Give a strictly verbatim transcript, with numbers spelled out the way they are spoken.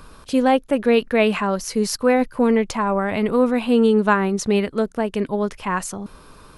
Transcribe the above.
He liked the great grey house whose square corner tower and overhanging vines made it look like an old castle.